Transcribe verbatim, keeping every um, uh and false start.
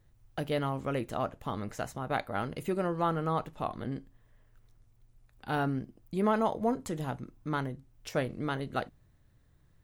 again, I'll relate to art department because that's my background. If you're going to run an art department, um, you might not want to have manage, train, manage, like,